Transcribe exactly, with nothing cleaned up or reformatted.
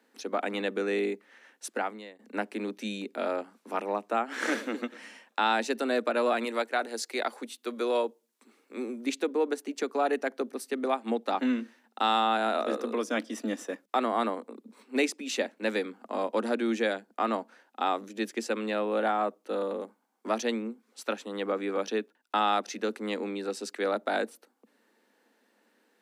třeba ani nebyly správně nakynutý uh, varlata a že to nevypadalo ani dvakrát hezky a chuť to bylo, když to bylo bez té čokolády, tak to prostě byla hmota. Hmm. A, takže to bylo z nějaký směsi. Ano, ano. Nejspíše, nevím. Odhaduju, že ano. A vždycky jsem měl rád uh, vaření. Strašně mě baví vařit. A přítelkyně umí zase skvěle péct.